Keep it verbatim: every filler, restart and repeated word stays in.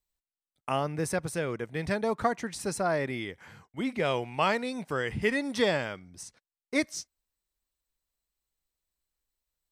On this episode of Nintendo Cartridge Society, we go mining for hidden gems. It's